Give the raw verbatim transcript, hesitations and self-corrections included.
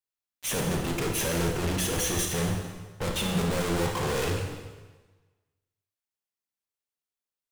said the ticket seller to his assistant, watching the boy walk away.